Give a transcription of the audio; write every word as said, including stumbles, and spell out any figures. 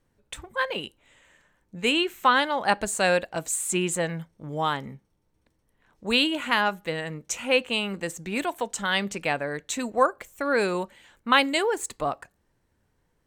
twenty. The final episode of season one. We have been taking this beautiful time together to work through my newest book.